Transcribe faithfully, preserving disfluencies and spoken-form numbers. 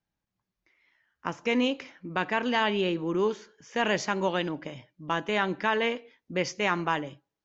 Azkenik, bakarlariei buruz zer esango genuke, batean kale, bestean bale.